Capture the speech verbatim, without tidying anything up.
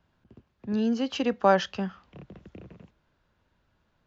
ниндзя черепашки